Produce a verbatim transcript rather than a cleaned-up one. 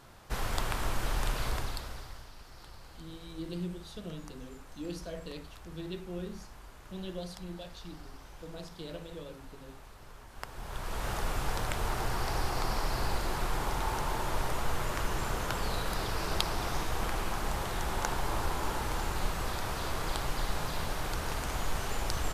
E ele revolucionou, entendeu? E o Star Trek, tipo, veio depois um negócio meio batido. Por mais que era melhor, entendeu?